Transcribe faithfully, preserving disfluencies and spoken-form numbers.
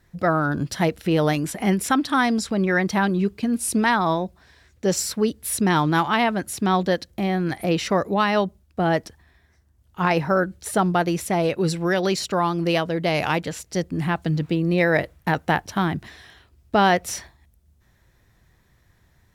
burn type feelings. And sometimes when you're in town, you can smell the sweet smell. Now, I haven't smelled it in a short while, but I heard somebody say it was really strong the other day. I just didn't happen to be near it at that time. But